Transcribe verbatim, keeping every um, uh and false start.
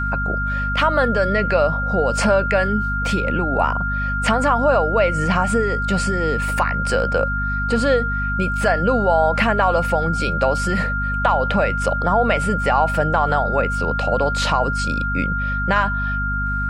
过，他们的那个火车跟铁路啊，常常会有位置它是就是反着的，就是你整路哦看到的风景都是倒退走，然后我每次只要分到那种位置，我头都超级晕。那